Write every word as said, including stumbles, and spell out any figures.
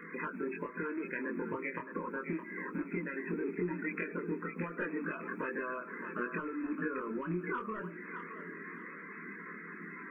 pihak Deutsche Bank ni kerana berbagai faktor, tapi mungkin dari sudut itu memberikan satu kekuatan juga kepada uh, calon muda wanita pula.